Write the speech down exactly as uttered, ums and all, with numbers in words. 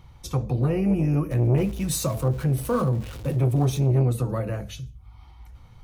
to blame you and make you suffer confirmed that divorcing him was the right action.